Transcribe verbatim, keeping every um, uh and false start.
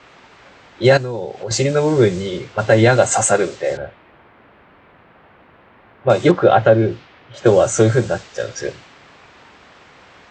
矢のお尻の部分にまた矢が刺さるみたいな。まあよく当たる人はそういう風になっちゃうんですよ。